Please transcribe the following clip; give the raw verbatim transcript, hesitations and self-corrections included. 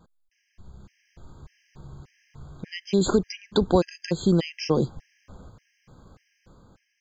Надеюсь, хоть тупой, афина, джой.